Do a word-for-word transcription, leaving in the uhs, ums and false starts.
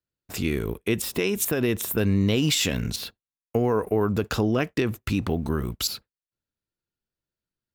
Matthew, it states that it's the nations or or the collective people groups